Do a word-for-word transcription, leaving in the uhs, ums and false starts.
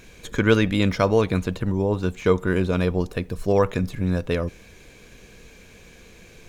could really be in trouble against the Timberwolves if Joker is unable to take the floor, considering that they are